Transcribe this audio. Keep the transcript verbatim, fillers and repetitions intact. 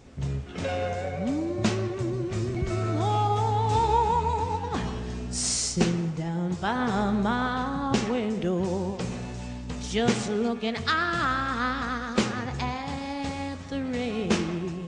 Sitting down by my window, just looking out at the rain.